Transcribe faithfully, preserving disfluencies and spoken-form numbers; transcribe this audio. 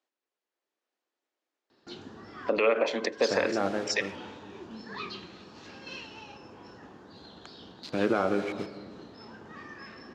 خلي بالك عشان تكتسب سهل عليا شوية. سهل عليا شوية.